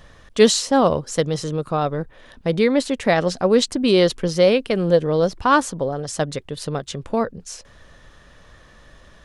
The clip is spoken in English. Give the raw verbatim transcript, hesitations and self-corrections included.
"Just so," said Missus Micawber. "My dear Mister Traddles, I wish to be as prosaic and literal as possible on a subject of so much importance."